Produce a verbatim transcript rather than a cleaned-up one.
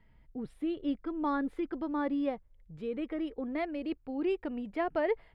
उस्सी इक मानसिक बमारी ऐ जेह्दे करी उ'न्नै मेरी पूरी कमीजा पर